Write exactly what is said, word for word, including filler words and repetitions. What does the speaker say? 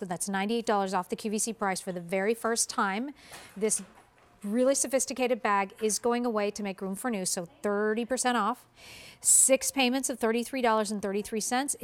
So that's ninety-eight dollars off the Q V C price for the very first time. This really sophisticated bag is going away to make room for new, so thirty percent off. Six payments of thirty-three dollars and thirty-three cents.